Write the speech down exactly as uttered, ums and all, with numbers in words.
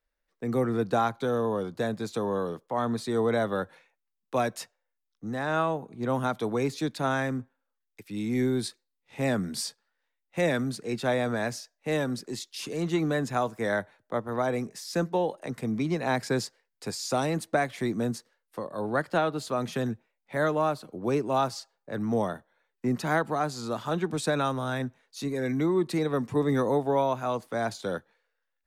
then go to the doctor or the dentist or the pharmacy or whatever. But now you don't have to waste your time if you use Hims. Hims, H I M S, Hims is changing men's healthcare by providing simple and convenient access to science-backed treatments for erectile dysfunction, hair loss, weight loss, and more. The entire process is one hundred percent online, so you get a new routine of improving your overall health faster.